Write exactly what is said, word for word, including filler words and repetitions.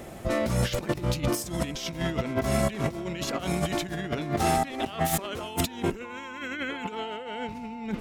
Spaghetti zu den Schnüren, den Honig an die Türen, den Abfall auf die Höhe.